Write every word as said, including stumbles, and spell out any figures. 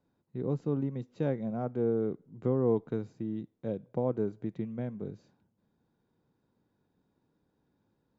It also limits check and other bureaucracy at borders between members